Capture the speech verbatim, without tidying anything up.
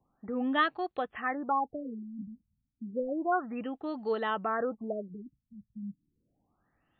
ढुङ्गाको पछाडिबाट जय र वीरुको गोला बारुद लग्दै